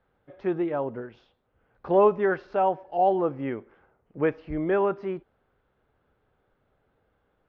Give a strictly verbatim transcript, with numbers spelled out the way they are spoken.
to the elders. Clothe yourself, all of you, with humility.